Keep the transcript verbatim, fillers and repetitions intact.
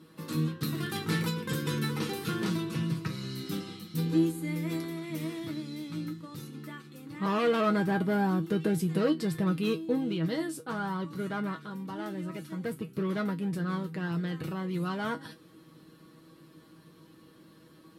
Hola, bona tarda a totes i tots. Estem aquí un dia més al programa En Balades, aquest fantàstic programa quinzenal que emet Ràdio Bala.